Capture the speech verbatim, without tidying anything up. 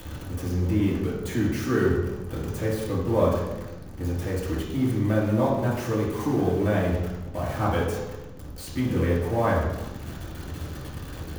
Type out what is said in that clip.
It is indeed but too true that the taste for blood is a taste which even men not naturally cruel may, by habit, speedily acquire.